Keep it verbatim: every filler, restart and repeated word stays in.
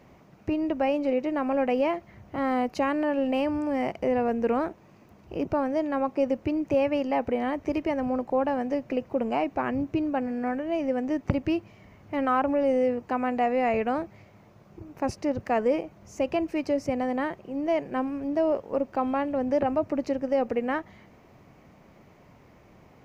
பின்டு பைன்னு சொல்லிட்டு நம்மளுடைய channel name இதில் வந்துடும். இப்போ வந்து நமக்கு இது பின் தேவையில்லை அப்படின்னா திருப்பி அந்த மூணு கோடை வந்து கிளிக் கொடுங்க. இப்போ அன்பின் பண்ணணுன்னு இது வந்து திருப்பி நார்மல் இது கமாண்டாகவே ஆகிடும், ஃபஸ்ட்டு இருக்காது. செகண்ட் ஃபீச்சர்ஸ் என்னதுன்னா, இந்த நம் இந்த ஒரு கமாண்ட் வந்து ரொம்ப பிடிச்சிருக்குது அப்படின்னா